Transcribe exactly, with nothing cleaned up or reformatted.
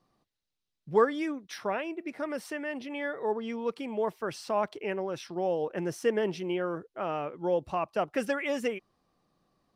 Were you trying to become a sim engineer, or were you looking more for a S O C analyst role and the sim engineer uh, role popped up? Because there is a